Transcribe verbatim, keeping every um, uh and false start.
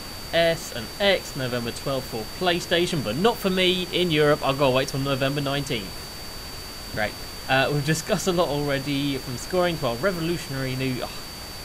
S and X, November twelfth for PlayStation, but not for me in Europe. I've got to wait till November nineteenth. Great. Uh, we've discussed a lot already, from scoring to our revolutionary new... Oh,